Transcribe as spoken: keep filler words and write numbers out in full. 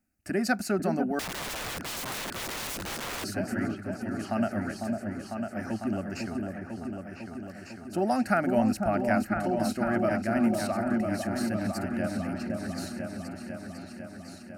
Today's episode's on the word Hannah Arendt. I hope you love the show. So a long time ago on this podcast, we told a story about a guy named Socrates who was sentenced to death in ancient Greece.